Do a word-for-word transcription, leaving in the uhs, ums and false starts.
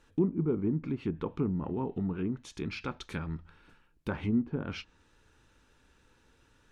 Unüberwindliche Doppelmauer umringt den Stadtkern. Dahinter